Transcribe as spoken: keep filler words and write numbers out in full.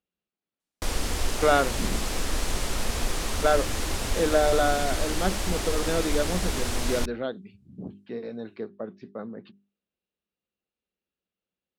Claro, claro. El, la- la- el máximo torneo, digamos, es el Mundial de Rugby, que, en el que participan equipos.